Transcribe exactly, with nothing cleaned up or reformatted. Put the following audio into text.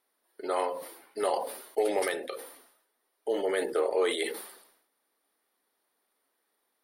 no, no, un momento , un momento , oye.